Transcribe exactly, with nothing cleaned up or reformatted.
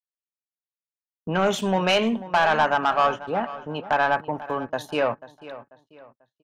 No és moment per a la demagògia ni per a la confrontació.